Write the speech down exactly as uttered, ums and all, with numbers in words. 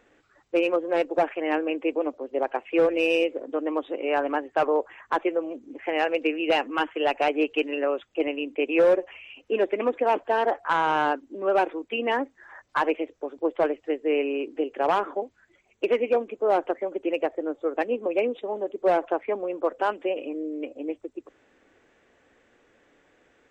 Venimos de una época generalmente, bueno, pues de vacaciones, donde hemos eh, además estado haciendo generalmente vida más en la calle que en los que en el interior, y nos tenemos que adaptar a nuevas rutinas, a veces, por supuesto, al estrés del, del trabajo. Ese sería un tipo de adaptación que tiene que hacer nuestro organismo. Y hay un segundo tipo de adaptación muy importante en, en este tipo